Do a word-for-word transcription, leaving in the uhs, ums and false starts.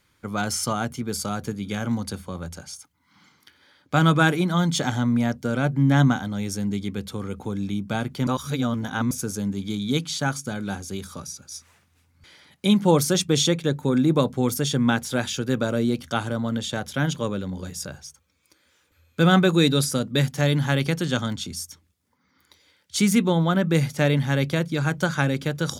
و از ساعتی به ساعت دیگر متفاوت است. بنابراین آنچه اهمیت دارد نه معنای زندگی به طور کلی، بلکه داخل امس زندگی یک شخص در لحظه خاص است. این پرسش به شکل کلی با پرسش مطرح شده برای یک قهرمان شطرنج قابل مقایسه است. به من بگویید استاد، بهترین حرکت جهان چیست؟ چیزی به عنوان بهترین حرکت یا حتی حرکت